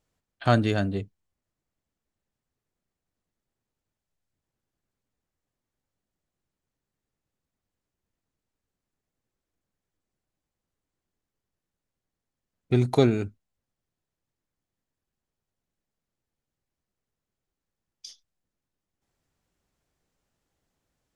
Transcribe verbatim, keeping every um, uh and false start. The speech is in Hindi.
हाँ जी, हाँ जी। बिल्कुल।